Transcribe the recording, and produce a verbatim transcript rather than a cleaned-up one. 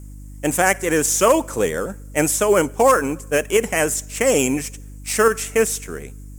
In fact, it is so clear and so important that it has changed church history.